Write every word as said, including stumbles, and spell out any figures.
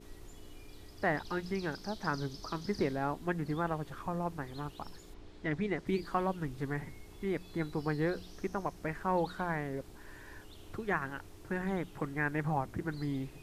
แต่เอาจริงๆอ่ะถ้าถามถึงความพิเศษแล้วมันอยู่ที่ว่าเราจะเข้ารอบไหนมากกว่าอย่างพี่เนี่ยพี่เข้ารอบหนึ่งใช่ไหมพี่แบบเตรียมตัวมาเยอะพี่ต้องแบบไปเข้าค่ายแบบทุกอย่างอ่ะเพื่อให้ผลงานในพอร์ตพี่มันมี